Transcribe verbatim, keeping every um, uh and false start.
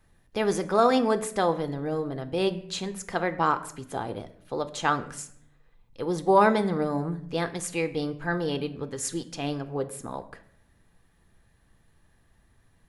There was a glowing wood stove in the room and a big chintz-covered box beside it, full of chunks. It was warm in the room, the atmosphere being permeated with the sweet tang of wood smoke.